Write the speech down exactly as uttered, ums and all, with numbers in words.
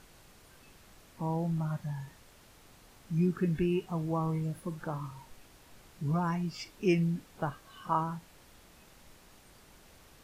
Oh, Mother, you can be a warrior for God right in the heart